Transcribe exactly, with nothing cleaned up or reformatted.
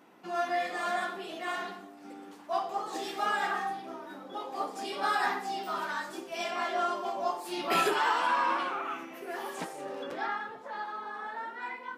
노래나라 피난 꼭꼭 집어라 꼭꼭 집어라 집어라 집게 말로 꼭꼭 집어라